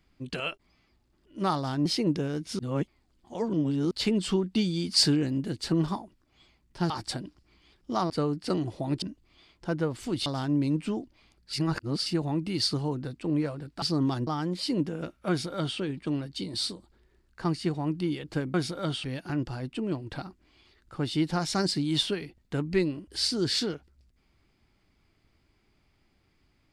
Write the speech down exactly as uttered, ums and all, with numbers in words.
德，纳兰性德之为欧鲁日清初第一词人的称号。他大臣腊州正黄巾，他的父亲纳兰明珠，清和西皇帝时候的重要的大士满兰性德二十二岁中了进士，康熙皇帝也特别二十二岁安排重用他，可惜他三十一岁得病逝世。